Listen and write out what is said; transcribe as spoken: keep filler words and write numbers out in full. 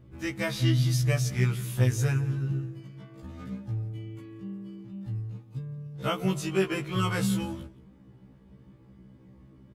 T'es caché jusqu'à ce qu'elle faisait. Tant qu'on petit bébé qui l'envers sous